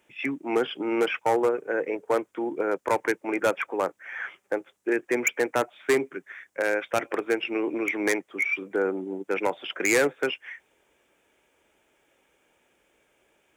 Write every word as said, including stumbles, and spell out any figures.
mas na escola enquanto própria comunidade escolar. Portanto, temos tentado sempre uh, estar presentes no, nos momentos de, das nossas crianças,